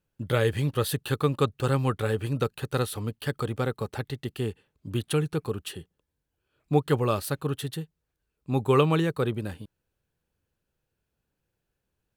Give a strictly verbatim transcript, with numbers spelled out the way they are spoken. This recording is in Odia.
ଡ୍ରାଇଭିଂ ପ୍ରଶିକ୍ଷକଙ୍କ ଦ୍ୱାରା ମୋ ଡ୍ରାଇଭିଂ ଦକ୍ଷତାର ସମୀକ୍ଷା କରିବାର କଥାଟି ଟିକେ ବିଚଳିତ କରୁଛି। ମୁଁ କେବଳ ଆଶା କରୁଛି ଯେ ମୁଁ ଗୋଳମାଳିଆ କରିବି ନାହିଁ।